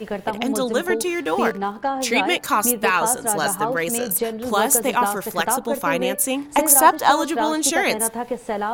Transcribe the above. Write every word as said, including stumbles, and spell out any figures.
and delivered to your door. Treatment costs thousands less than braces. Plus, they offer flexible financing, accept eligible insurance.